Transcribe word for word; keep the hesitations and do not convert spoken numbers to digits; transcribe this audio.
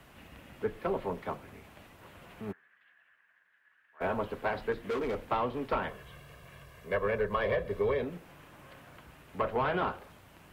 The telephone company. Hmm. I must have passed this building a thousand times. Never entered my head to go in. But why not?